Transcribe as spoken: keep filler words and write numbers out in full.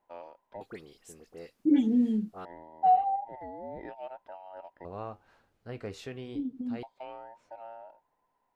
奥に住んでて、うんうん、あは何か一緒に対